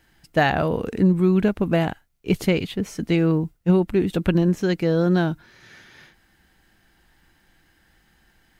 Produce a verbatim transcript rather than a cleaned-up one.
Der er jo en router på hver etage, så det er jo håbløst. Og på den anden side af gaden, og